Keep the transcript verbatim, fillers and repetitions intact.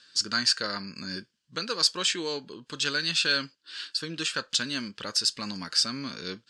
z Gdańska. Będę Was prosił o podzielenie się swoim doświadczeniem pracy z Planomaxem.